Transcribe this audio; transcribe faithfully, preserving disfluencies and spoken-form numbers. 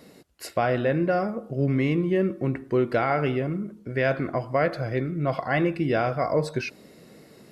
Zwei Länder, Rumänien und Bulgarien, werden auch weiterhin noch einige Jahre ausgeschlossen.